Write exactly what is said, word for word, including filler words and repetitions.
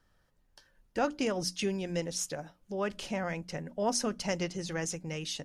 Dugdale's junior minister, Lord Carrington, also tendered his resignation.